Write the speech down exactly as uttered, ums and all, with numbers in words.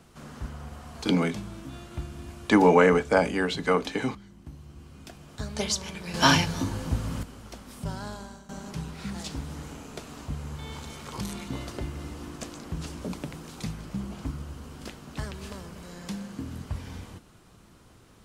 Didn't we do away with that years ago, too? Well, there's been a revival.